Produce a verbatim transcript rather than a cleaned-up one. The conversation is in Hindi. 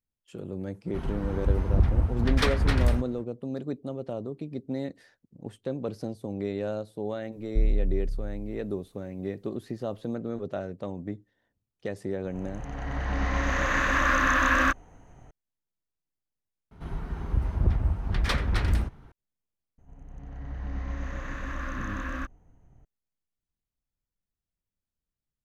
चलो मैं केटरिंग वगैरह का बताता हूँ। उस दिन तो वैसे नॉर्मल होगा, तुम मेरे को इतना बता दो कि कितने उस टाइम पर्सन्स होंगे, या सौ आएंगे या डेढ़ सौ आएंगे या दो सौ आएंगे, तो उस हिसाब से मैं तुम्हें बता देता हूँ अभी कैसे क्या करना है। हम्म,